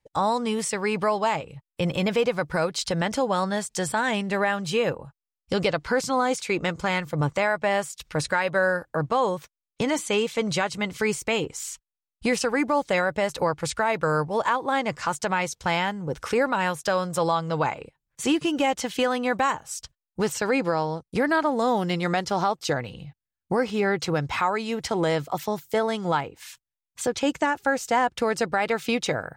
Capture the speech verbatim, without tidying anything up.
All new Cerebral Way, an innovative approach to mental wellness designed around you. You'll get a personalized treatment plan from a therapist, prescriber, or both in a safe and judgment-free space. Your Cerebral therapist or prescriber will outline a customized plan with clear milestones along the way, so you can get to feeling your best. With Cerebral, you're not alone in your mental health journey. We're here to empower you to live a fulfilling life. So take that first step towards a brighter future